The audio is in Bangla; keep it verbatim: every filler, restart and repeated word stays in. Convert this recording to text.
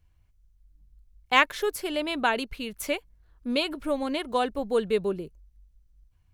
একশো ছেলেমেয়ে বাড়ি ফিরছে মেঘভ্রমণের গল্প বলবে বলে